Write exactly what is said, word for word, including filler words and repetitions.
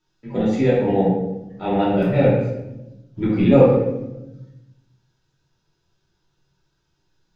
Es conocida como Amanda Heard, Lucky Love.